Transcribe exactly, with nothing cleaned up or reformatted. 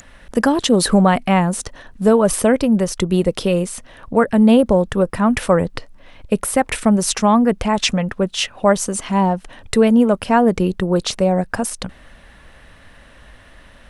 The gauchos whom I asked, though asserting this to be the case, were unable to account for it, except from the strong attachment which horses have to any locality to which they are accustomed.